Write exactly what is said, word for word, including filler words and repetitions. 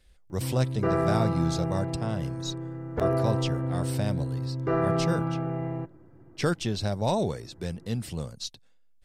reflecting the values of our times, our culture, our families, our church. Churches have always been influenced